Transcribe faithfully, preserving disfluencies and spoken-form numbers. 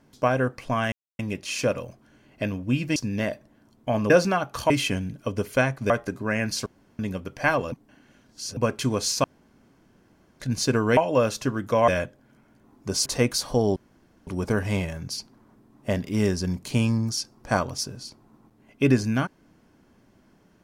spider plying its shuttle and weaving its net on the does not caution of the fact that the grand surrounding of the palace, but to a side consideration, call us to regard that the takes hold with her hands and is in kings' palaces. It is not